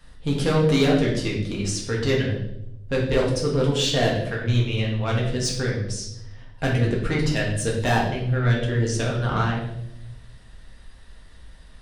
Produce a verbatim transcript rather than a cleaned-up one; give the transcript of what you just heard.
He killed the other two geese for dinner, but built a little shed for Mimi in one of his rooms, under the pretense of fattening her under his own eye.